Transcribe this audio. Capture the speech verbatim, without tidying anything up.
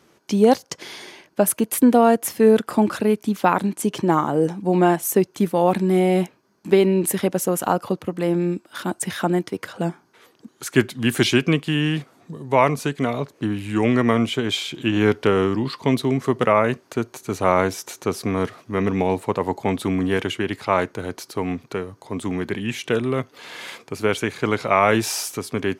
Was gibt es denn da jetzt für konkrete Warnsignale, die man sollte wahrnehmen sollte, wenn sich eben so ein Alkoholproblem sich kann entwickeln kann? Es gibt wie verschiedene Warnsignale. Bei jungen Menschen ist eher der Rauschkonsum verbreitet. Das heisst, dass man, wenn man mal von davon konsumieren Schwierigkeiten hat, um den Konsum wieder einzustellen. Das wäre sicherlich eins, dass man dort